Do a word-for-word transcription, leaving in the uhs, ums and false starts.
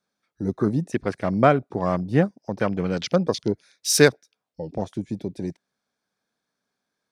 Le Covid, c'est presque un mal pour un bien en termes de management parce que certes, on pense tout de suite au télétravail.